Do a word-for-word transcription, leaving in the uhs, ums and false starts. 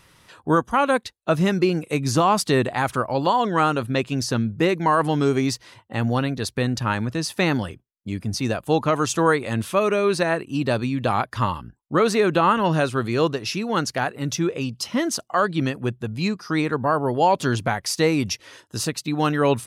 were a product of him being exhausted after a long run of making some big Marvel movies and wanting to spend time with his family. You can see that full cover story and photos at E W dot com. Rosie O'Donnell has revealed that she once got into a tense argument with The View creator Barbara Walters backstage. The sixty-one-year-old